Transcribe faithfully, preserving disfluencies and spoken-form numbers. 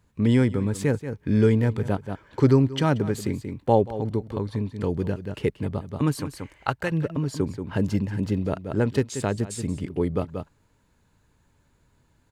ꯃꯤꯑꯣꯏꯕ ꯃꯁꯦꯜ ꯂꯣꯏꯅꯕꯗ ꯈꯨꯗꯣꯡꯆꯥꯗꯕꯁꯤꯡ ꯄꯥꯎ ꯐꯥꯎꯗꯣꯛ ꯐꯥꯎꯖꯤꯟ ꯇꯧꯕꯗ ꯈꯦꯠꯅꯕ ꯑꯃꯁꯨꯡ ꯑꯀꯟꯕ ꯑꯃꯁꯨꯡ ꯍꯟꯖꯤꯟ ꯍꯟꯖꯤꯟꯕ ꯂꯝꯆꯠ ꯁꯥꯖꯠꯁꯤꯡꯒꯤ ꯑꯣꯏꯕ